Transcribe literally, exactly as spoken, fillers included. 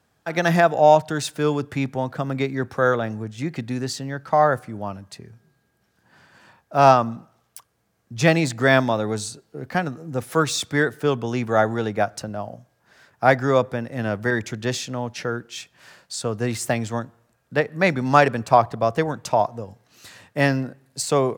I'm not going to have altars filled with people and come and get your prayer language. You could do this in your car if you wanted to. Um, Jenny's grandmother was kind of the first Spirit-filled believer I really got to know. I grew up in, in a very traditional church, so these things weren't, they maybe might have been talked about. They weren't taught, though. And so